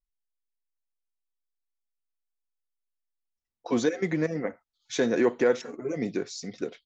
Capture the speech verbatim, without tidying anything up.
Kuzey mi güney mi? Şey yok, gerçi öyle miydi sizinkiler?